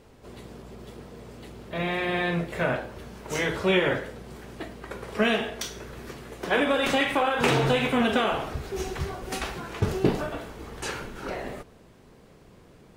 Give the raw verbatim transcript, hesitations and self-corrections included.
And cut. We're clear. Print. Everybody take five and we'll take it from the top.